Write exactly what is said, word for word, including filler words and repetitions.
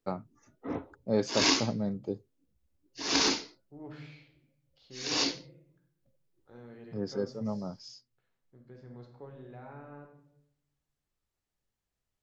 Ah, exactamente. Uf, ¿qué? A ver, Es eso entonces, nomás. empecemos con la